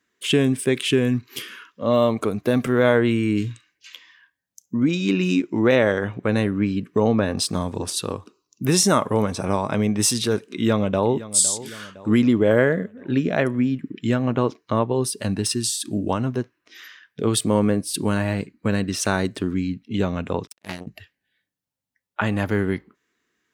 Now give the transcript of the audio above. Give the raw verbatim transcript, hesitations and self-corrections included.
fiction, um, contemporary. Really rare when I read romance novels. So this is not romance at all. I mean, this is just young adults. Young adult, young adult. Really rarely I read young adult novels, and this is one of the those moments when I when I decide to read young adult, and I never re-